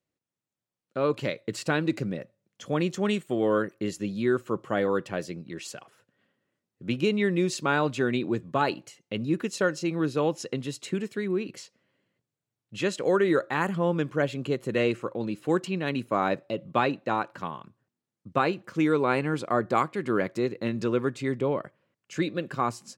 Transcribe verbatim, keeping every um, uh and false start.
Okay, it's time to commit. twenty twenty-four is the year for prioritizing yourself. Begin your new smile journey with Byte, and you could start seeing results in just two to three weeks. Just order your at-home impression kit today for only fourteen ninety-five at byte dot com. Byte clear liners are doctor-directed and delivered to your door. Treatment costs